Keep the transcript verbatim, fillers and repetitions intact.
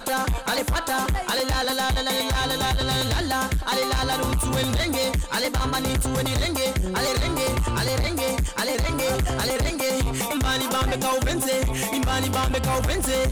ale pata ale la la la la la la la la la la ale la la rutu endenge ale bamba ni tu ni renge ale renge ale renge ale renge ale renge imbali bambe ka ubenze imbali bambe ka ubenze